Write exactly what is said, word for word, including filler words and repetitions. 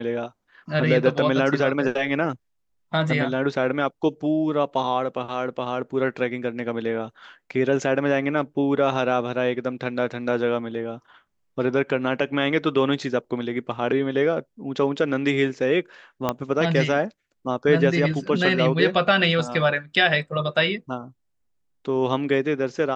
मिलेगा। अरे मतलब ये तो इधर बहुत अच्छी तमिलनाडु साइड बात में है। जाएंगे ना, हाँ जी हाँ। तमिलनाडु साइड में आपको पूरा पहाड़ पहाड़ पहाड़ पूरा ट्रैकिंग करने का मिलेगा। केरल साइड में जाएंगे ना, पूरा हरा भरा एकदम ठंडा ठंडा जगह मिलेगा। और इधर कर्नाटक में आएंगे तो दोनों ही चीज आपको मिलेगी, पहाड़ भी मिलेगा, ऊंचा ऊंचा नंदी हिल्स है एक, वहां पे पता है हाँ जी। कैसा है। वहां पे नंदी जैसे आप हिल्स, ऊपर नहीं चढ़ नहीं मुझे जाओगे। पता नहीं है उसके हाँ बारे में, क्या है थोड़ा बताइए। हाँ। तो हम गए थे इधर से